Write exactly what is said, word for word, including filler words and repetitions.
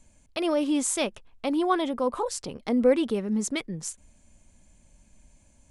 Anyway, he's sick, and he wanted to go coasting, and Birdie gave him his mittens.